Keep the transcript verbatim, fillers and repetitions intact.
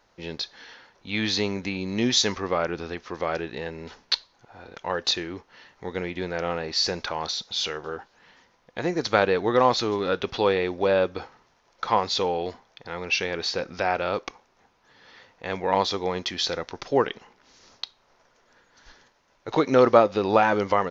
agent using the new SIM provider that they provided in uh, R two. We're going to be doing that on a CentOS server. I think that's about it. We're going to also uh, deploy a web console, and I'm going to show you how to set that up. And we're also going to set up reporting. A quick note about the lab environment